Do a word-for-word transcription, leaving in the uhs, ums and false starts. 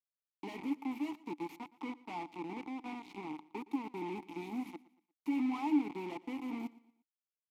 La découverte de sarcophages mérovingiens autour de l'église témoigne de la pérennité